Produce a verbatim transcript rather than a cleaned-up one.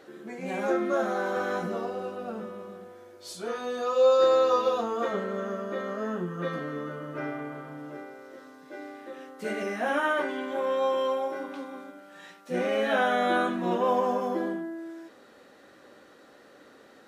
Mi amado Señor, te amo, te amo.